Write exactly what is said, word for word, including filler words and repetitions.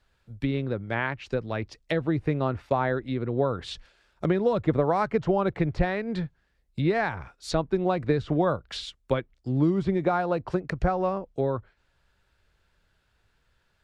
being the match that lights everything on fire even worse. I mean, look, if the Rockets want to contend, yeah, something like this works. But losing a guy like Clint Capella or